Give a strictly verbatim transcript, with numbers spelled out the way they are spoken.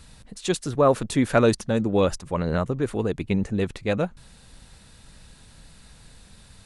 It's just as well for two fellows to know the worst of one another before they begin to live together.